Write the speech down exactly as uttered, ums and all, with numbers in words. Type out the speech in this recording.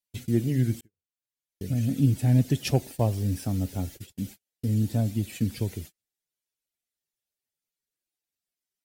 ilişkilerini yürütüyor. Yani internette çok fazla insanla tartıştım. Benim internet geçmişim çok eski.